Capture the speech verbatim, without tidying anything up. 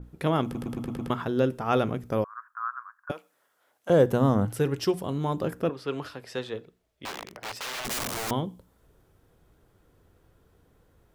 كمان ما حللت عالم اكتر وعرفت عالم اكتر ايه تماما تصير بتشوف انماط اكتر، بصير مخك سجل انماط